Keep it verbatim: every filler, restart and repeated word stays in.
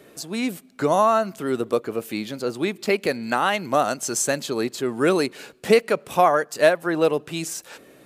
As we've gone through the book of Ephesians, as we've taken nine months essentially to really pick apart every little piece